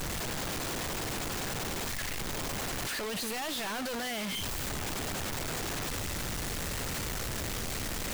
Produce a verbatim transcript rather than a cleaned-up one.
Fica muito viajado, né?